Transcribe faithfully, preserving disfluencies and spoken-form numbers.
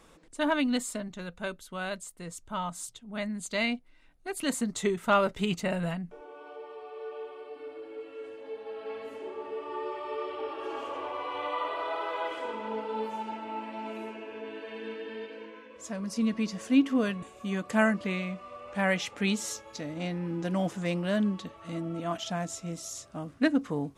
So having listened to the Pope's words this past Wednesday, let's listen to Father Peter then. So, Monsignor Peter Fleetwood, you're currently parish priest in the north of England, in the Archdiocese of Liverpool.